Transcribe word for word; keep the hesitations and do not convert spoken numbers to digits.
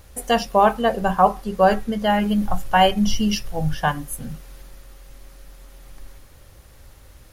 Letzter Sportler überhaupt die Goldmedaillen auf beiden Skisprungschanzen.